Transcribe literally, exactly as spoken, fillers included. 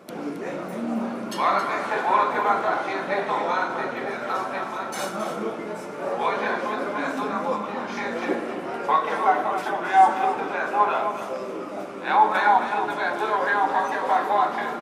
Qualquer pacote é um real, fruta e verdura. É um real, fruta e verdura, um real, qualquer pacote.